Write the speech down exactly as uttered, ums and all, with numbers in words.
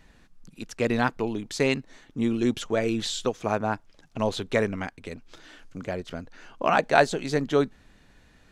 It's getting Apple loops in, new loops, waves, stuff like that, and also getting them out again from GarageBand. Alright guys, hope you enjoyed.